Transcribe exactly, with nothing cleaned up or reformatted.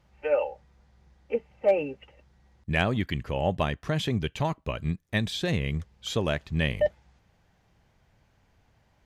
Still. Is saved. Now you can call by pressing the talk button and saying select name.